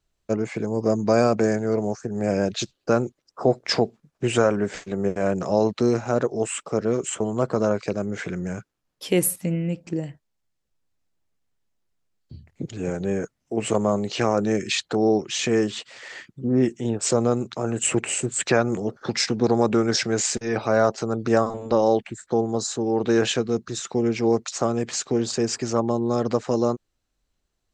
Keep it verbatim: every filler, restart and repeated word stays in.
Güzel bir film. Ben bayağı beğeniyorum o filmi ya. Yani cidden çok çok güzel bir film yani. Aldığı her Oscar'ı sonuna kadar hak eden bir film ya. Kesinlikle. Yani o zamanki hani işte o şey bir insanın hani suçsuzken o suçlu duruma dönüşmesi, hayatının bir anda alt üst olması, orada yaşadığı psikoloji, o hapishane psikolojisi eski zamanlarda falan.